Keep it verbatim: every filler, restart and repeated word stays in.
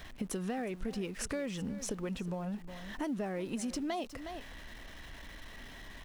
"It's a very pretty excursion," said Winterbourne, "and very easy to make."